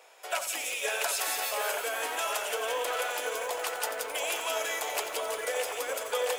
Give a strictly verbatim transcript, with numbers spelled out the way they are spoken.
Las sillas se paran, no lloran, ni morir por recuerdo.